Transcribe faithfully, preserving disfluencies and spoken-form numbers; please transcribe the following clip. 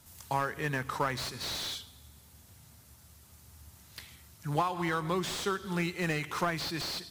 are in a crisis. And while we are most certainly in a crisis